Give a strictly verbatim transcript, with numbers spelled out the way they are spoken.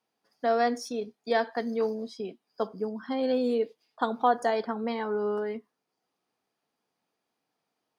แล้วแว่นฉีดยากันยุง ฉีดตบยุงให้ทั้งพอใจทั้งแมวเลย